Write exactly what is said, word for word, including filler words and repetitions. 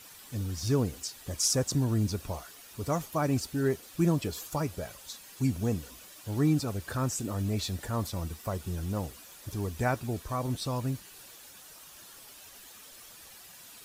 and resilience that sets Marines apart. With our fighting spirit, we don't just fight battles, we win them. Marines are the constant our nation counts on to fight the unknown. And through adaptable problem solving,